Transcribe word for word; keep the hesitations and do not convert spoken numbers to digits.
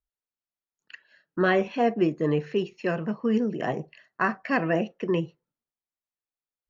Mae hefyd yn effeithio ar fy hwyliau ac ar fy egni.